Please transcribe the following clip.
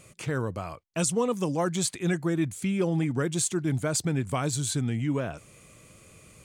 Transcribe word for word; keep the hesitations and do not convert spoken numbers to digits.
care about. As one of the largest integrated fee-only registered investment advisors in the U S